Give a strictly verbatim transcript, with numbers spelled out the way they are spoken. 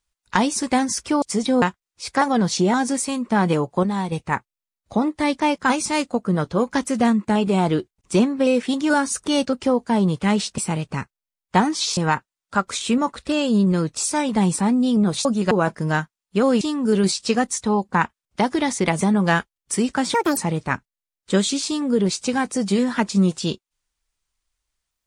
アイスダンス教室上はシカゴのシアーズセンターで行われた。今大会開催国の統括団体である全米フィギュアスケート協会に対してされた。男子では各種目定員のうち最大さんにんの競技枠が用意シングルしちがつとおか、ダグラス・ラザノが追加招待された。女子シングルしちがつじゅうはちにち。